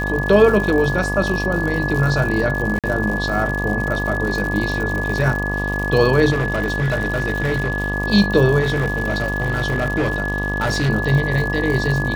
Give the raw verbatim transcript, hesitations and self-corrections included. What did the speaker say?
todo lo que vos gastas usualmente, una salida a comer, almorzar, compras, pago de servicios, lo que sea, todo eso lo pagues con tarjetas de crédito y todo eso lo pongas a una sola cuota. Así no te genera intereses y